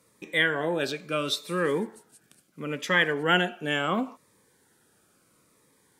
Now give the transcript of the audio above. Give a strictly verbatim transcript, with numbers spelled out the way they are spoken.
arrow as it goes through. I'm going to try to run it now.